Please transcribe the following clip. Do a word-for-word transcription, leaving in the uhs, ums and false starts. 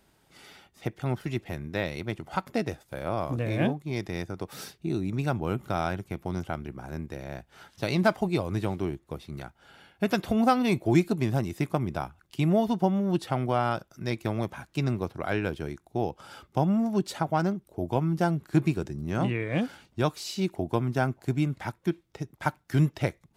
세평 수집했는데 이번에 좀 확대됐어요. 네. 여기에 대해서도 이 의미가 뭘까 이렇게 보는 사람들이 많은데 자 인사폭이 어느 정도일 것이냐. 일단 통상적인 고위급 인사는 있을 겁니다. 김호수 법무부 차관의 경우에 바뀌는 것으로 알려져 있고 법무부 차관은 고검장급이거든요. 예. 역시 고검장급인 박규태, 박균택